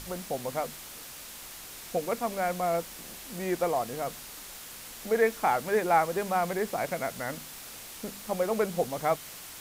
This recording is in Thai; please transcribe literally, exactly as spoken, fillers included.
เป็นผมอะครับผมก็ทำงานมาดีตลอดนะครับไม่ได้ขาดไม่ได้ลาไม่ได้มาไม่ได้สายขนาดนั้นทำไมต้องเป็นผมอะครับ